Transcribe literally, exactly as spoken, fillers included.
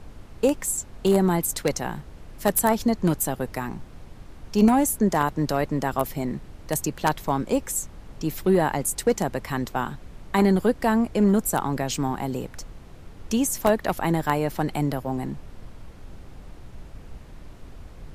X, ehemals Twitter, verzeichnet Nutzerrückgang. Die neuesten Daten deuten darauf hin, dass die Plattform X, die früher als Twitter bekannt war, einen Rückgang im Nutzerengagement erlebt. Dies folgt auf eine Reihe von Änderungen.